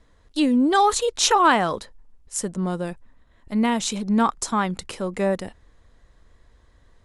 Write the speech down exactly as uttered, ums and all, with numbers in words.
"You naughty child," said the mother, and now she had not time to kill Gerda.